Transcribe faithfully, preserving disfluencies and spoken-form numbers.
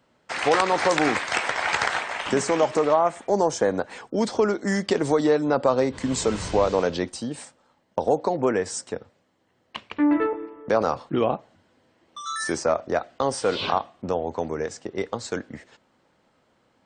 Pour l'un d'entre vous. Question d'orthographe, on enchaîne. Outre le U, quelle voyelle n'apparaît qu'une seule fois dans l'adjectif rocambolesque? Bernard. Le A. C'est ça, il y a un seul A dans rocambolesque et un seul U.